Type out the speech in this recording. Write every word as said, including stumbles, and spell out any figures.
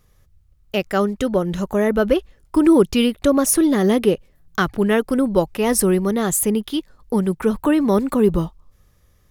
একাউণ্টটো বন্ধ কৰাৰ বাবে কোনো অতিৰিক্ত মাচুল নালাগে। আপোনাৰ কোনো বকেয়া জৰিমনা আছে নেকি অনুগ্ৰহ কৰি মন কৰিব।